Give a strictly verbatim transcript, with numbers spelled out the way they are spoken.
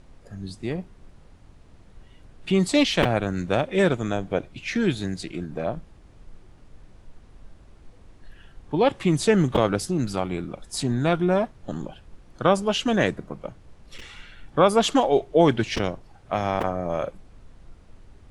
Təmizləyək. Pinçen şəhərində eradan əvvəl iki yüzüncü ildə bunlar Pinçen müqaviləsini imzalayırlar. Çinlərlə onlar. Razılaşma nə idi burada? Razılaşma o oydu ki, ə,